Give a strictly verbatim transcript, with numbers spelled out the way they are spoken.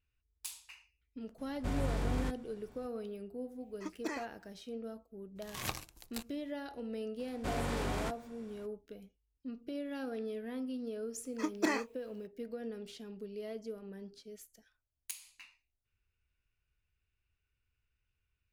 Mkwaju wa Ronald ulikuwa wenye nguvu, goalkeeper akashindwa kuudaka. Mpira umeingia ndani ya wavu nyeupe. Mpira wenye rangi nyeusi na nyeupe umepigwa na mshambuliaji wa Manchester.